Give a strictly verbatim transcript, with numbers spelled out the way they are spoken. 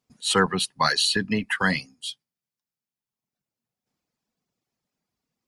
Serviced by Sydney Trains.